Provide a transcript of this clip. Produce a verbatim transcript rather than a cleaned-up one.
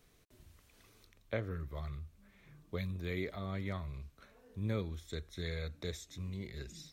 Everyone, when they are young, knows what their destiny is.